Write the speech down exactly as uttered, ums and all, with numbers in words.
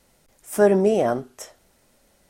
Förment.